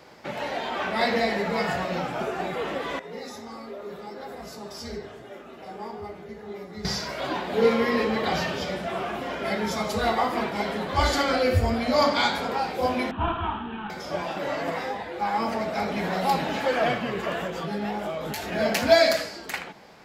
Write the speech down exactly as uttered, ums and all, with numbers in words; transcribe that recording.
Right there, you go for it. This one, if I never succeed, I want for the people like this, will really make a succeed. And it's a twelve hour for thank you. Personally, from your heart, from the heart, I want to thank you for that. The place